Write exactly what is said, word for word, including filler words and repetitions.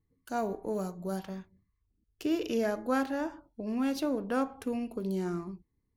ka o agwata ki i agwata ongweco dok tung kunyango.